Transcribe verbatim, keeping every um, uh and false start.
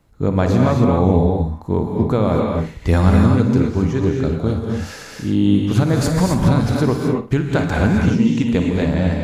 그 마지막으로 그 국가가 대응하는 능력들을 보여줘야 될 것 같고요. 이 부산 엑스포는 부산 자체로 별도 다른 기준이 있기 때문에